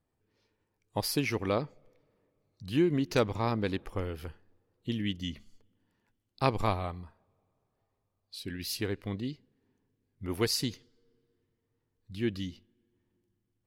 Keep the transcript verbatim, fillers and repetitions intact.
En ces jours-là, Dieu mit Abraham à l'épreuve. Il lui dit : « Abraham !» Celui-ci répondit : « Me voici. » Dieu dit :